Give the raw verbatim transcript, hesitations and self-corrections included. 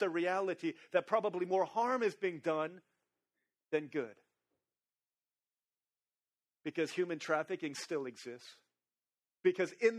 the reality that probably more harm is being done than good. Because human trafficking still exists. Because in